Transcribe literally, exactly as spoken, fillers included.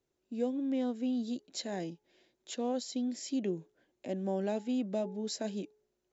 Yong Melvin Yik Chye Choor Singh Sidhu and Moulavi Babu Sahib